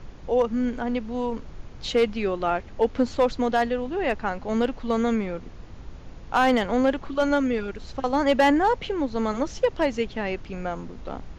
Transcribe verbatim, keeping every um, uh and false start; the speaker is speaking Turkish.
O hani bu şey diyorlar, open source modeller oluyor ya kanka, onları kullanamıyorum. Aynen, onları kullanamıyoruz falan. E ben ne yapayım o zaman? Nasıl yapay zeka yapayım ben burada?